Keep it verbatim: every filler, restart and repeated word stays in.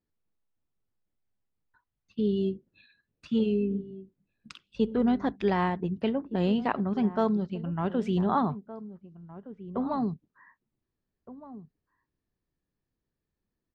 thì thì thì tôi nói thật là đến cái lúc đấy gạo nấu thành cơm rồi thì còn nói được gì nữa, đúng không?